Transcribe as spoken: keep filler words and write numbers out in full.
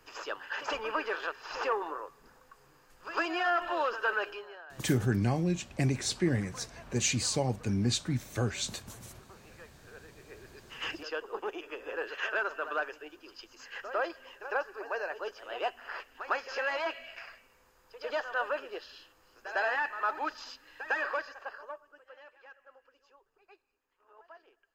Всем. Все не выдержат, все умрут. Вы необузданно гениальны. To her knowledge and experience that she solved the mystery first. Радостно, благостно, идите учитесь. Стой! Здравствуй, мой дорогой человек. Мой человек! Чудесно выглядишь. Здоровяк, могуч. Так и хочется хлопнуть по необъятному плечу.